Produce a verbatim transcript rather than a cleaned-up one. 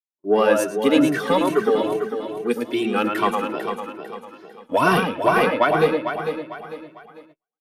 was getting comfortable with being uncomfortable. Why? Why? Why do they? Why do they?